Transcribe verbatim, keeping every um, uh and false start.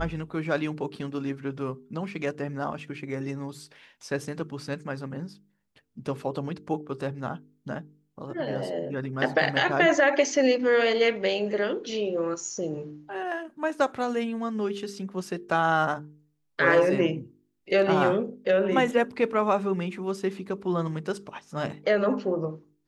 imagino que eu já li um pouquinho do livro do... Não cheguei a terminar, acho que eu cheguei ali nos sessenta por cento mais ou menos. Então falta muito pouco para eu terminar, né? Já, É, já li mais do que a ape- metade. apesar que esse livro ele é bem grandinho, assim. É, mas dá pra ler em uma noite assim que você tá, por Ah, eu exemplo. li. Eu li Ah, um, eu mas li. é porque provavelmente você fica pulando muitas partes, não é? Eu não pulo.